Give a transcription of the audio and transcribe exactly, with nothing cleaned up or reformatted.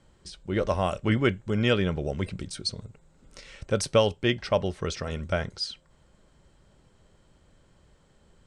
We got the high. We were we're nearly number one. We can beat Switzerland. That spells big trouble for Australian banks.